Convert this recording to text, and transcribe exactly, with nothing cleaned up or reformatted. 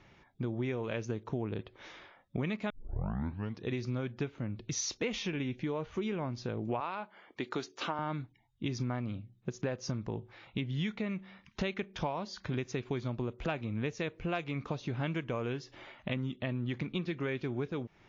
the wheel as they call it. When it comes to it is no different, especially if you are a freelancer. Why? Because time is money. It's that simple. If you can take a task, let's say for example a plugin, let's say a plugin costs you one hundred dollars and you, and you can integrate it with a